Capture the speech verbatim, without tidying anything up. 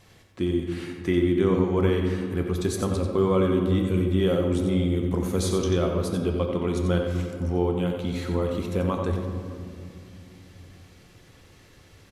Ty, ty videohovory, kde prostě se tam zapojovali lidi, lidi a různí profesoři a vlastně debatovali jsme o nějakých, o nějakých tématech.